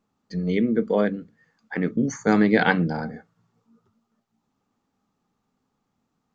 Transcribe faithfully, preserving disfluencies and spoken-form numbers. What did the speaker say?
den Nebengebäuden eine U-förmige Anlage.